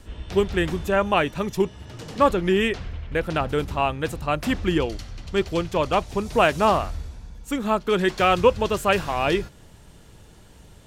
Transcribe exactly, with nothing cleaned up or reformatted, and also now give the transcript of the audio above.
ควรเปลี่ยนกุญแจใหม่ทั้งชุดนอกจากนี้ในขณะเดินทางในสถานที่เปลี่ยวไม่ควรจอดรับคนแปลกหน้าซึ่งหากเกิดเหตุการณ์รถมอเตอร์ไซค์หาย